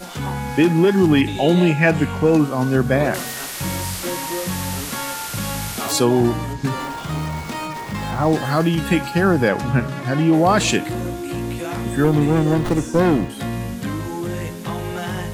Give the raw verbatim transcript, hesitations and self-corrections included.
They literally only had the clothes on their back. So how how do you take care of that? How do you wash it if you're only wearing one set of clothes?